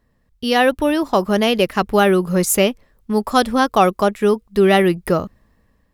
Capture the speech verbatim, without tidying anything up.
ইয়াৰ উপৰিও সঘনাই দেখা পোৱা ৰোগ হৈছে মুখত হোৱা কৰ্কট ৰোগ দুৰাৰোগ্য